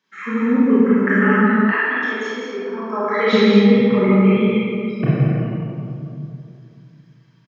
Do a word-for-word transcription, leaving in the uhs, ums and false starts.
Fourni au programme applicatif et concentré générique pour les périphériques.